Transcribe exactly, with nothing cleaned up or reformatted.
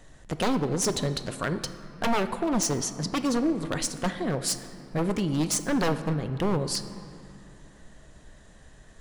The gables are turned to the front, and there are cornices as big as all the rest of the house, over the eaves and over the main doors.